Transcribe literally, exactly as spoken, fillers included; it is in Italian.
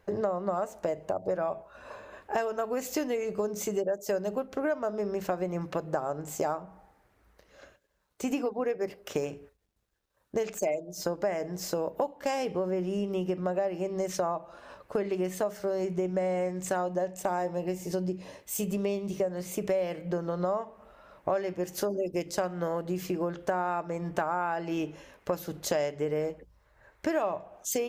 No, no, aspetta però, è una questione di considerazione. Quel programma a me mi fa venire un po' d'ansia. Ti dico pure perché. Nel senso, penso, ok, poverini che magari, che ne so, quelli che soffrono di demenza o d'Alzheimer, che si, so di- si dimenticano e si perdono, no? O le persone che hanno difficoltà mentali, può succedere. Però se